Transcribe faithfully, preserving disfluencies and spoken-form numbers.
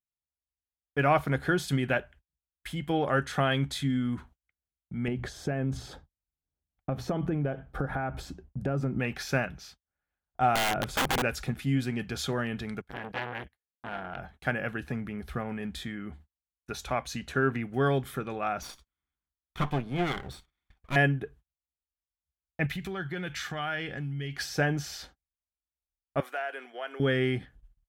it often occurs to me that people are trying to make sense of something that perhaps doesn't make sense, uh, of something that's confusing and disorienting, the pandemic, uh, kind of everything being thrown into this topsy-turvy world for the last couple of years. And and people are going to try and make sense of that in one way